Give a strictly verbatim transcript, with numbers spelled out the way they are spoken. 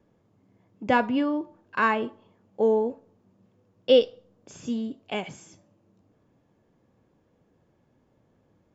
W I O eight C S